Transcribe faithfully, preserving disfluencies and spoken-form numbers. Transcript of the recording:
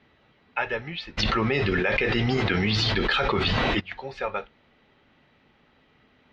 Adamus est diplômé de l'Académie de musique de Cracovie et du Conservatoire.